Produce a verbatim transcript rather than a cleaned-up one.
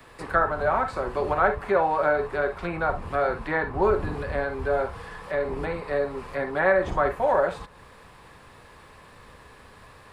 carbon dioxide. But when I kill, uh, uh, clean up uh, dead wood and and uh, and, ma and and manage my forest,